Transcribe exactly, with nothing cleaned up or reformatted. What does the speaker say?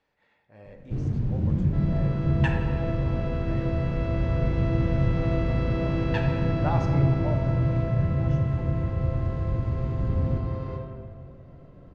uh, east over to uh, last game of